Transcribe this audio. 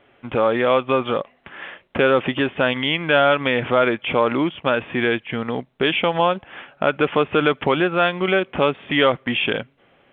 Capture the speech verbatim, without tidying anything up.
انتهای آزاد را. ترافیک سنگین در محور چالوس مسیر جنوب به شمال حد فاصله پل زنگوله تا سیاه بیشه.